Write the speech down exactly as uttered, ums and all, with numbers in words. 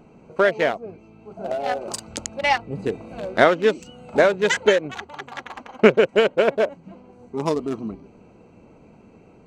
Fresh oh, out. What's What's that? Get out. Get out. That was just that was just spitting. Well, hold it there for me.